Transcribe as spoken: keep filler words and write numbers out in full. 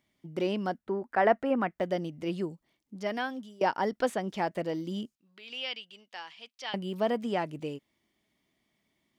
ದ್ರೆ ಮತ್ತು ಕಳಪೆ ಮಟ್ಟದ ನಿದ್ರೆಯು ಜನಾಂಗೀಯ ಅಲ್ಪಸಂಖ್ಯಾತರಲ್ಲಿ ಬಿಳಿಯರಿಗಿಂತ ಹೆಚ್ಚಾಗಿ ವರದಿಯಾಗಿದೆ.